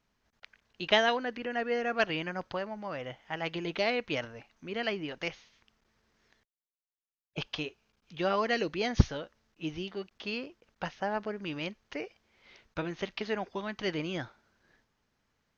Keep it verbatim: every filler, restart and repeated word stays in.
Y cada una tira una piedra para arriba y no nos podemos mover. A la que le cae pierde. Mira la idiotez. Es que yo ahora lo pienso y digo qué pasaba por mi mente para pensar que eso era un juego entretenido.